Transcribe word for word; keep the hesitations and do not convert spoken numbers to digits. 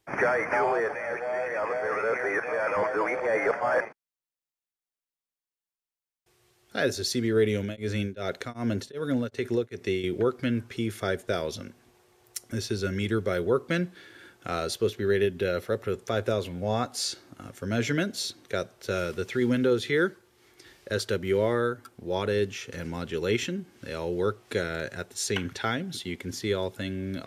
Sky Juliet, I'm affirmative, I don't do yeah, you're fine. Hi, this is C B Radio Magazine dot com, and today we're going to take a look at the Workman P five thousand. This is a meter by Workman. Uh, it's supposed to be rated uh, for up to five thousand watts uh, for measurements. Got uh, the three windows here, S W R, wattage, and modulation. They all work uh, at the same time, so you can see all thing,